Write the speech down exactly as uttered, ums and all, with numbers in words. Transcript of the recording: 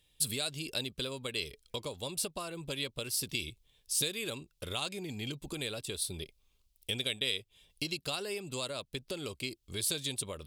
వ్యాధి అని పిలువబడే ఒక వంశపారంపర్య పరిస్థితి శరీరం రాగిని నిలుపుకునేలా చేస్తుంది, ఎందుకంటే ఇది కాలేయం ద్వారా పిత్తంలోకి విసర్జించబడదు.